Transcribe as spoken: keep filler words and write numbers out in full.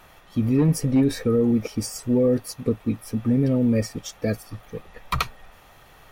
He didn't seduce her with his words but with subliminal message, that's the trick.